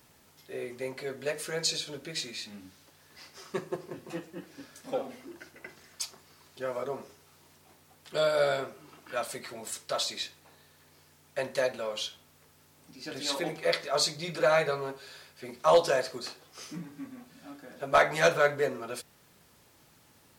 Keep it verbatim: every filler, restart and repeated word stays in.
Ik denk uh, Black Francis van de Pixies. Mm. Goh. Ja, waarom? Uh, ja, dat vind ik gewoon fantastisch. En tijdloos. Die dus vind ik echt, als ik die draai, dan uh, vind ik altijd goed. Okay. Dat maakt niet uit waar ik ben, maar dat